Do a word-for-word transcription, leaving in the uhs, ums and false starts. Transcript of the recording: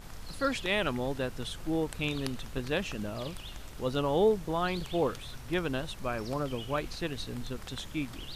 The first animal that the school came into possession of was an old blind horse given us by one of the white citizens of Tuskegee.